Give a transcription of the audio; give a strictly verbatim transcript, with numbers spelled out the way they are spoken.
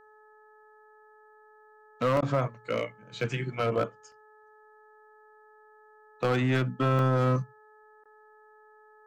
اه فاهمك، اه مش هتيجي في دماغي الوقت. طيب آه،